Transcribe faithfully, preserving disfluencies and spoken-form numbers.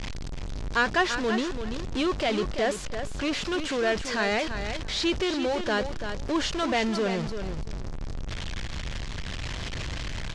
আকাশমণি, ইউক্যালিপটাস, কৃষ্ণচূড়ার ছায়ায়, শীতের মৌতাত, উষ্ণ ব্যঞ্জনে।